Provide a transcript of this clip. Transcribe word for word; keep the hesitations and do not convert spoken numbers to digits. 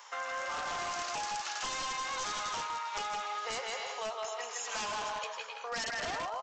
It looks and smells incredible.